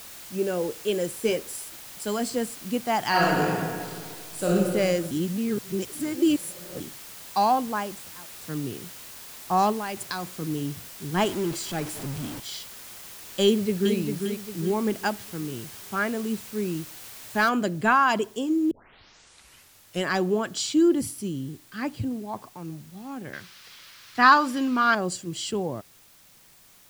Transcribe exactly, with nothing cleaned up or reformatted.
you know, in a sense. So let's just get that out of it. So he says, all lights out for me. All lights out for me. Lightning strikes the beach. eighty degrees, eighty degrees, warm it up for me. Finally free. Found the God in me. And I want you to see I can walk on water. Thousand miles from shore.